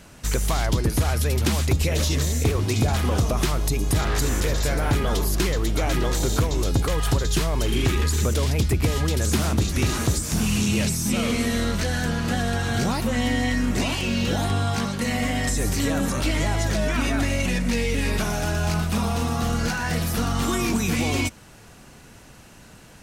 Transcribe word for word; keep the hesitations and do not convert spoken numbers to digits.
The fire in his eyes ain't hard to catch it. El Diablo, the haunting top two death that I know. Scary, God knows the gonna ghost what a drama is. But don't hate the game, we in a zombie biz. Yes sir. What? When we all dance together. We made it, made it up all life long. We, we won't